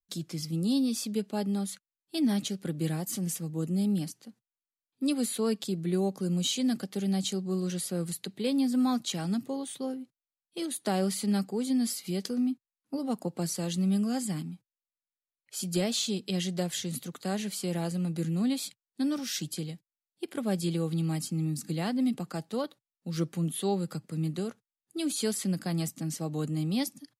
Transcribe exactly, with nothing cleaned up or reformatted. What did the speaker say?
какие-то извинения себе под нос и начал пробираться на свободное место. Невысокий, блеклый мужчина, который начал было уже свое выступление, замолчал на полуслове и уставился на Кузина светлыми, глубоко посаженными глазами. Сидящие и ожидавшие инструктажа все разом обернулись на нарушителя и проводили его внимательными взглядами, пока тот, уже пунцовый, как помидор, не уселся наконец-то на свободное место,